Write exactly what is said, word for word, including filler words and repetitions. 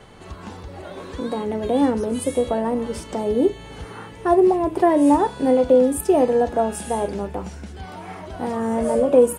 ഇതാണ് ഇവിടെ ആംബിയൻസ് ഒക്കെ കൊള്ളാൻ എനിക്കിഷ്ടമായി. അത് മാത്രമല്ല നല്ല ടേസ്റ്റി ആയിട്ടുള്ള ബ്രോസ്റ്റഡ് ആയിരുന്നു കേട്ടോ. നല്ല ടേസ്റ്റ്